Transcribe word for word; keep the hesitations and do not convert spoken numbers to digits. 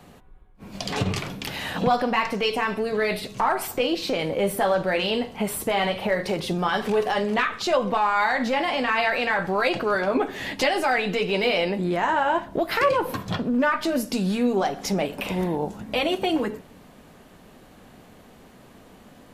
Welcome back to Daytime Blue Ridge. Our station is celebrating Hispanic Heritage Month with a nacho bar. Jenna and I are in our break room. Jenna's already digging in. Yeah. What kind of nachos do you like to make? Ooh, anything with